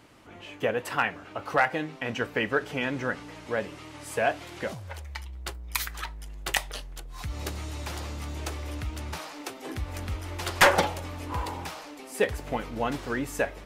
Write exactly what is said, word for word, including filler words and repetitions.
Get a timer, a Kraken, and your favorite canned drink. Ready, set, go. six point one three seconds.